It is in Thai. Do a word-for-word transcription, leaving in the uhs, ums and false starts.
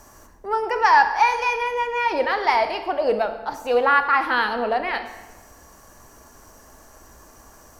มึงก็แบบเอ๊ะแน่แน่อยู่นั่นแหละที่คนอื่นแบบเสียเวลาตายห่ากันหมดแล้วเนี่ย